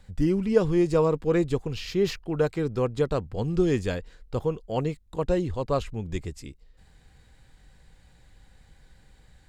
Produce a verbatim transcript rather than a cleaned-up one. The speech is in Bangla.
দেউলিয়া হয়ে যাওয়ার পরে যখন শেষ কোডাকের দরজাটা বন্ধ হয়ে যায়, তখন অনেক কটাই হতাশ মুখ দেখেছি।